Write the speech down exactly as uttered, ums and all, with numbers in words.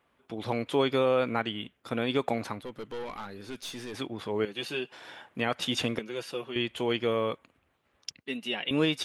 普通做一个哪里可能一个工厂做 paper 啊，也是其实也是无所谓的，就是你要提前跟这个社会做一个边界啊，因为其